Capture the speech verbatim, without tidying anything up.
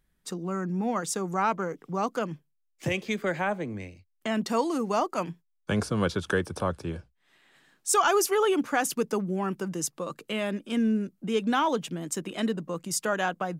to learn more. So, Robert, welcome. Thank you for having me. And Tolu, welcome. Thanks so much. It's great to talk to you. So I was really impressed with the warmth of this book. And in the acknowledgments at the end of the book, you start out by